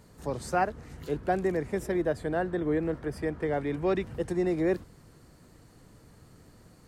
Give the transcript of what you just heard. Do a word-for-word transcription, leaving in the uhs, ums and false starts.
forzar el plan de emergencia habitacional del gobierno del presidente Gabriel Boric. Esto tiene que ver